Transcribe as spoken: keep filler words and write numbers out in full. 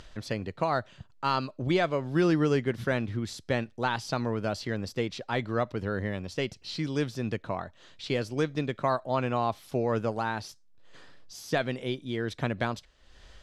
I'm saying Dakar. Um, we have a really, really good friend who spent last summer with us here in the States. I grew up with her here in the States. She lives in Dakar. She has lived in Dakar on and off for the last seven, eight years, kind of bounced.